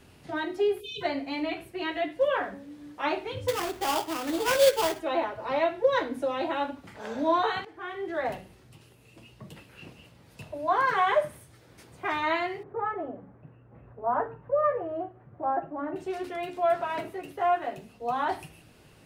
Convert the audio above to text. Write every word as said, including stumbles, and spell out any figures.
twenty-seven in expanded form. I think to myself, how many hundred parts do I have? I have one, so I have one hundred. Plus ten, twenty. Plus twenty, plus one, two, three, four, five, six, seven. Plus